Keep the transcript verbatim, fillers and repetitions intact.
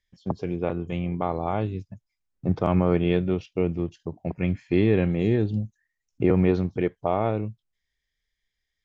industrializados vêm em embalagens, né? Então a maioria dos produtos que eu compro em feira mesmo, eu mesmo preparo.